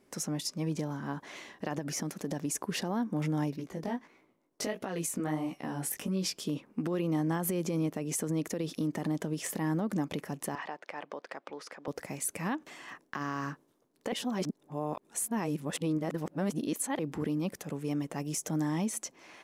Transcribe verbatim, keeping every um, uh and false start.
To som ešte nevidela a rada by som to teda vyskúšala, možno aj vy teda. Čerpali sme z knižky Burina na zjedenie, takisto z niektorých internetových stránok, napríklad záhradkár bodka pluska bodka es ká a tešla ho snaj vo štíndať vo medzi Burine, ktorú vieme takisto nájsť